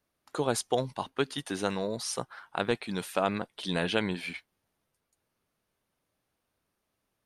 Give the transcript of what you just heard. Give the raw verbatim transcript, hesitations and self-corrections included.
Correspond par petites annonces avec une femme qu'il n'a jamais vue.